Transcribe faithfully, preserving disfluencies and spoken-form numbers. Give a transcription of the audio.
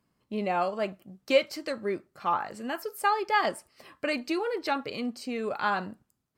You know, like get to the root cause. And that's what Sally does. But I do want to jump into um,